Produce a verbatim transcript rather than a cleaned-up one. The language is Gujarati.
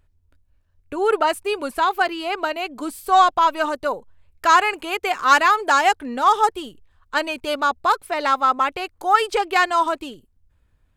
ટૂર બસની મુસાફરીએ મને ગુસ્સો અપાવ્યો હતો કારણ કે તે આરામદાયક નહોતી અને તેમાં પગ ફેલાવવા માટે કોઈ જગ્યા નહોતી.